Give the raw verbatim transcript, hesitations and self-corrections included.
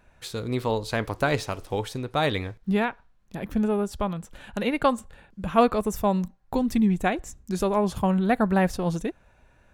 In ieder geval, zijn partij staat het hoogst in de peilingen. Ja, ja, ik vind het altijd spannend. Aan de ene kant hou ik altijd van continuïteit. Dus dat alles gewoon lekker blijft zoals het is.